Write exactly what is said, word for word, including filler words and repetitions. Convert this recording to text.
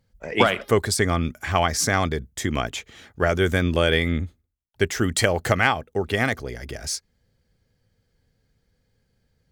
right. focusing on how I sounded too much rather than letting the true Tell come out organically, I guess.